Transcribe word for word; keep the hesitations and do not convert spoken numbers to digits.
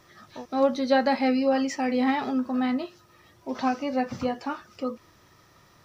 और जो ज़्यादा हैवी वाली साड़ियाँ हैं उनको मैंने उठा के रख दिया था क्योंकि